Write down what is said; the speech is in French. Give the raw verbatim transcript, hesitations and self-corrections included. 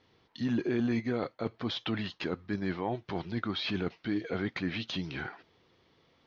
Il est légat apostolique à Bénévent pour négocier la paix avec les Vikings.